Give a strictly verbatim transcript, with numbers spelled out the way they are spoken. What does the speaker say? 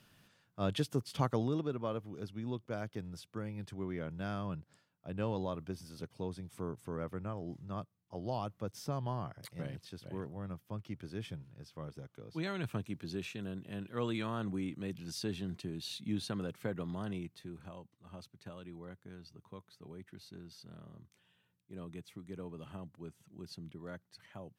Uh, just let's talk a little bit about it as we look back in the spring into where we are now. And I know a lot of businesses are closing for forever. Not a, not a lot, but some are. And right, it's just right. we're we're in a funky position as far as that goes. We are in a funky position, and, and early on we made the decision to use some of that federal money to help the hospitality workers, the cooks, the waitresses, um, you know, get through, get over the hump with, with some direct help